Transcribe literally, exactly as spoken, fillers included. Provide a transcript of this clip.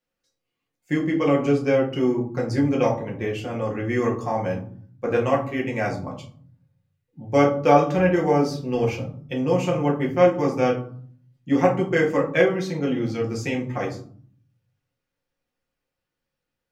Few people are just there to consume the documentation or review or comment, but they're not creating as much. But the alternative was Notion. In Notion, what we felt was that you had to pay for every single user the same price.